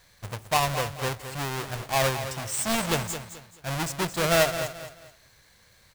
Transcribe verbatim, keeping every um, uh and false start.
the founder of Great Fuel and R N T Seedlings, and we speak to her